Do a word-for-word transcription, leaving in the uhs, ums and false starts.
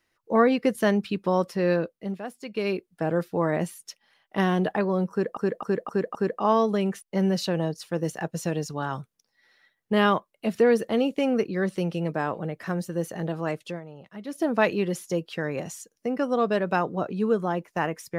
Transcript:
Or you could send people to investigate Better Forest. And I will include, include, include, include, include all links in the show notes for this episode as well. Now, if there is anything that you're thinking about when it comes to this end of life journey, I just invite you to stay curious. Think a little bit about what you would like that experience